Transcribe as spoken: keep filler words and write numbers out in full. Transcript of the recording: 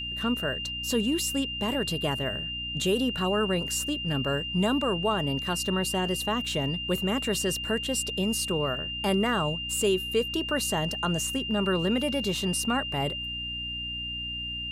comfort, so you sleep better together. J D Power ranks Sleep Number number one in customer satisfaction with mattresses purchased in-store. And now, save fifty percent on the Sleep Number Limited Edition Smart Bed